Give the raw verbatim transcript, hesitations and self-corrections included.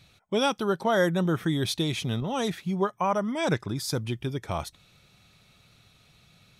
Without the required number for your station in life, you were automatically subject to the cost.